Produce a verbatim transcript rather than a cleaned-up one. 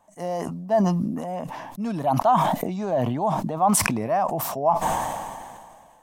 denne nullrenta gjør jo det vanskeligere å få